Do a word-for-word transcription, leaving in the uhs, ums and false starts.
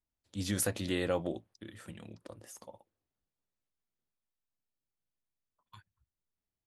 移住先で選ぼうというふうに思ったんですか？